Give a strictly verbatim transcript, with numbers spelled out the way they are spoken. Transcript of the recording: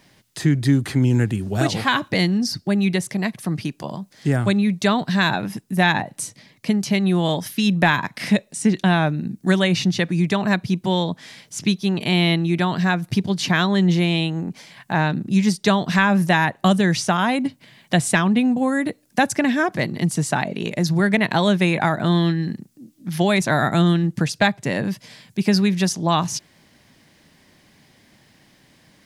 to do community well. Which happens when you disconnect from people. Yeah. When you don't have that continual feedback um, relationship, you don't have people speaking in, you don't have people challenging, um, you just don't have that other side, the sounding board. That's going to happen in society as we're going to elevate our own voice or our own perspective because we've just lost